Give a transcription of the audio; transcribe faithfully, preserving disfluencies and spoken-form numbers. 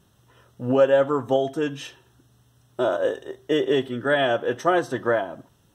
whatever voltage uh, it, it can grab, it tries to grab.